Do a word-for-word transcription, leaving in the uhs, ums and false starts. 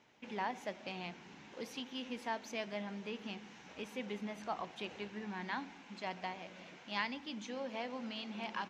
ला सकते हैं। उसी के हिसाब से अगर हम देखें, इससे बिज़नेस का ऑब्जेक्टिव भी माना जाता है, यानी कि जो है वो मेन है आप